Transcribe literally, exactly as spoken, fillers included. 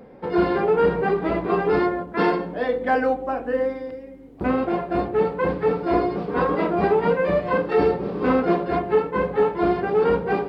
Et galopade.